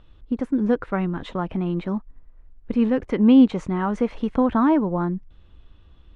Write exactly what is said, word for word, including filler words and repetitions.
He doesn't look very much like an angel, but he looked at me just now as if he thought I were one.